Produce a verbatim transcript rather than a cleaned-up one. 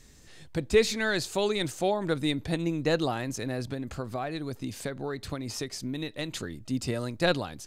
Petitioner is fully informed of the impending deadlines and has been provided with the February twenty-sixth minute entry detailing deadlines.